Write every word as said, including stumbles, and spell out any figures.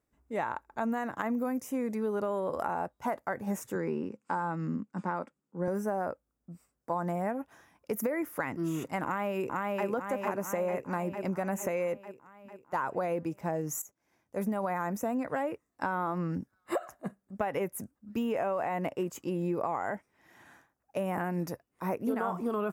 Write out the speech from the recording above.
Yeah. And then I'm going to do a little uh, pet art history um, about Rosa Bonheur. It's very French, mm. and I, I, I looked I, up how to say I, it, and I, I am going to say it I, I, that way because there's no way I'm saying it right. Um, but it's B O N H E U R. And I, you you're know, not, you're not a